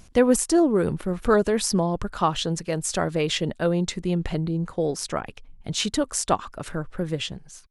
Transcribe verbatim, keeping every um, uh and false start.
There was still room for further small precautions against starvation owing to the impending coal strike, and she took stock of her provisions.